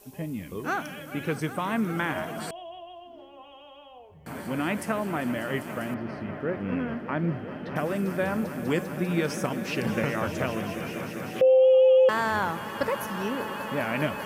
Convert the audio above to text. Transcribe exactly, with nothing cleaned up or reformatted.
opinion. Huh. Because if I'm Max, when I tell my married friends a secret, mm. I'm telling them with the assumption they are telling me. Oh, but that's you. Yeah, I know.